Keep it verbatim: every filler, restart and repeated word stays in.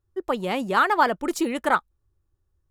பையன் யானை வால புடிச்சு இழுக்குறான்.